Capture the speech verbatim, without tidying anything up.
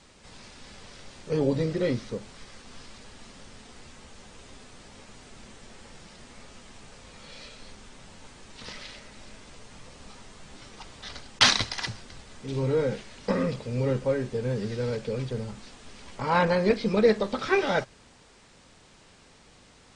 여기 오뎅들에 있어. 이거를 국물을 버릴 때는 여기다가 이렇게 얹어놔. 아, 난 역시 머리가 똑똑한가.